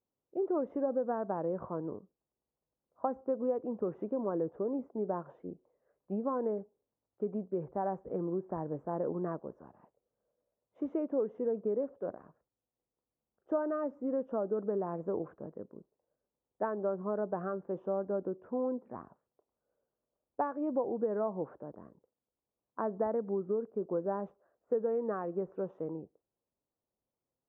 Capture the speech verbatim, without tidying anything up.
این ترشی را ببر برای خانم. خواست بگوید این ترشی که مال تو نیست میبخشی. دیوانه، که دید بهتر است امروز سر به سر او نگذارد. شیشه ترشی را گرفت و رفت. چانه‌اش زیر چادر به لرزه افتاده بود. دندانها را به هم فشار داد و تند رفت. بقیه با او به راه افتادند. از در بزرگ که گذشت صدای نرگس را شنید.